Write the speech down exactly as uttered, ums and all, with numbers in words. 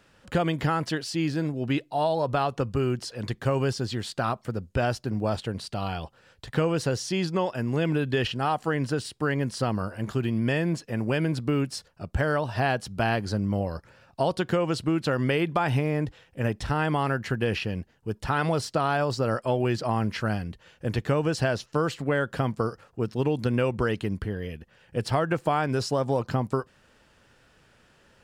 Upcoming concert season will be all about the boots, and Tecovas is your stop for the best in Western style. Tecovas has seasonal and limited edition offerings this spring and summer, including men's and women's boots, apparel, hats, bags, and more. All Tecovas boots are made by hand in a time-honored tradition with timeless styles that are always on trend. And Tecovas has first wear comfort with little to no break-in period. It's hard to find this level of comfort.